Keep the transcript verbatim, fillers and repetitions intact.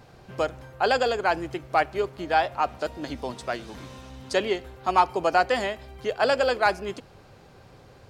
पर अलग अलग राजनीतिक पार्टियों की राय आप तक नहीं पहुंच पाई होगी। चलिए हम आपको बताते हैं कि अलग अलग राजनीतिक